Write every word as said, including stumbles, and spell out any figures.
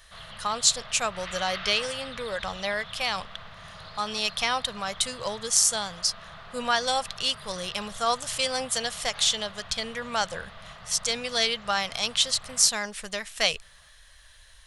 constant trouble that I daily endured on their account, on the account of my two oldest sons, whom I loved equally and with all the feelings and affection of a tender mother, stimulated by an anxious concern for their fate.